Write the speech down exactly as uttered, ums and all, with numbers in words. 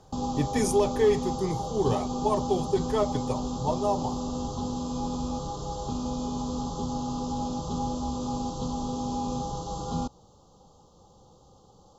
It is located in Hura, part of the capital, Manama.